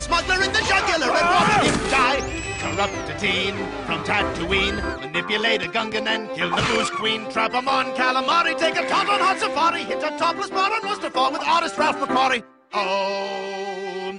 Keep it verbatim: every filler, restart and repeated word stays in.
Smuggler in the jugular and watch him die. Corruptitine from Tatooine. Manipulate a Gungan and kill the Booze Queen. Trap him on calamari. Take a tot on hot safari. Hit a topless bar on Mustafar with artist Ralph McQuarrie. Oh.